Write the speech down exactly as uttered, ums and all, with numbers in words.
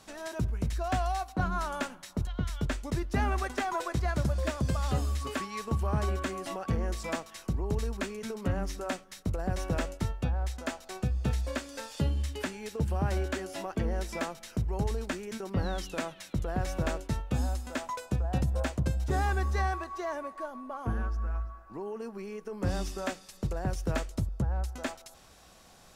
till the break of dawn. We'll be jamming, we're jamming, we're jamming, we're come on. So feel the vibe is my answer. Rolling with the master blaster. Feel the vibe is my answer. Rolling with the master blaster. Jamming, jamming, jamming, come on. Rolling with the master blaster.